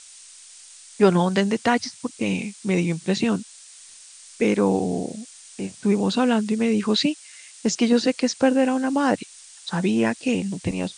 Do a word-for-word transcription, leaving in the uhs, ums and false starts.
Yo no ahondé en detalles porque me dio impresión, pero estuvimos hablando y me dijo, sí, es que yo sé que es perder a una madre. Sabía que él no tenía